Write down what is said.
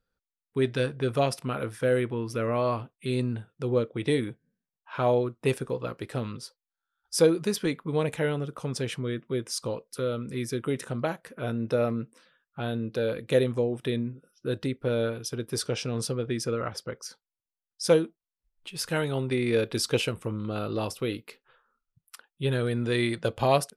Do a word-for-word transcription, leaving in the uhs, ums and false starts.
with the, the vast amount of variables there are in the work we do, how difficult that becomes. So this week we want to carry on the conversation with with Scott. Um, he's agreed to come back and um, and uh, get involved in the deeper sort of discussion on some of these other aspects. So just carrying on the uh, discussion from uh, last week, you know, in the, the past,